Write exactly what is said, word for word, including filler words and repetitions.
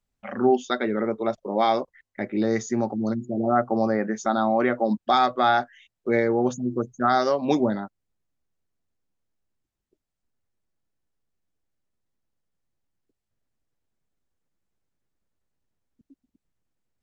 rusa, que yo creo que tú la has probado, que aquí le decimos como una ensalada como de, de zanahoria con papa, eh, huevos sancochados, muy buena.